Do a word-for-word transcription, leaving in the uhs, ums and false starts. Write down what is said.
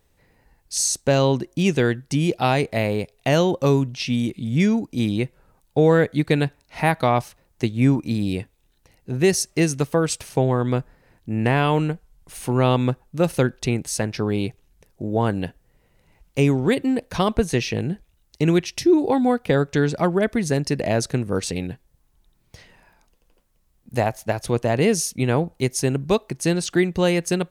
spelled either D I A L O G U E, or you can hack off the U E. This is the first form noun from the thirteenth century. One, a written composition in which two or more characters are represented as conversing. That's that's what that is. You know, it's in a book, it's in a screenplay, it's in a